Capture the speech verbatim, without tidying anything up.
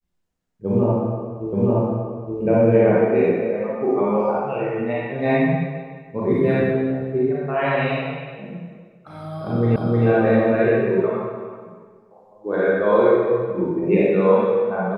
Đúng rồi, đúng rồi. Là người làm thực tiễn sẽ nó phụ bằng màu sắc rồi nhanh nó nhanh, một ít thêm phí thêm tay này. Đấy. Còn mình mình làm đẹp ở đấy là đủ rồi. Một buổi là rồi, đủ thể hiện rồi, làm